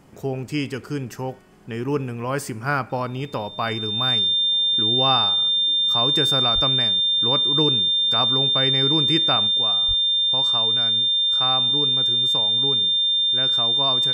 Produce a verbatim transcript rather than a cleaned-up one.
คงที่จะขึ้นชกในรุ่นหนึ่งร้อยสิบห้าปอนด์นี้ต่อไปหรือไม่หรือว่าเขาจะสละตำแหน่งลดรุ่นกลับลงไปในรุ่นที่ต่ำกว่าเพราะเขานั้นข้ามรุ่นมาถึงสองรุ่นและเขาก็เอาช